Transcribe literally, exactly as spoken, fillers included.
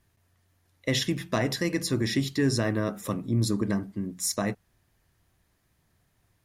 Er schrieb Beiträge zur Geschichte seiner von ihm so genannten „Zweiten